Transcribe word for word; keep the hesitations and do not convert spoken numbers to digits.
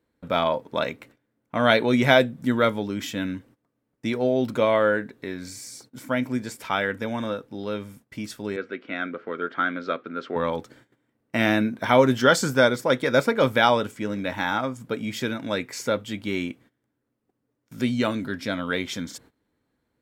about like, all right, well, you had your revolution. The old guard is frankly just tired. They want to live peacefully as they can before their time is up in this world. And how it addresses that, it's like, yeah, that's like a valid feeling to have, but you shouldn't like subjugate the younger generations.